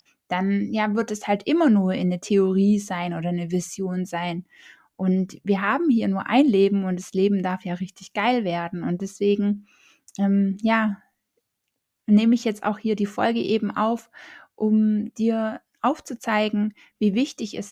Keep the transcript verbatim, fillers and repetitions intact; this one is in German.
dann ja, wird es halt immer nur in 'ne Theorie sein oder 'ne Vision sein. Und wir haben hier nur ein Leben und das Leben darf ja richtig geil werden. Und deswegen, ähm, ja, nehme ich jetzt auch hier die Folge eben auf, um dir aufzuzeigen, wie wichtig es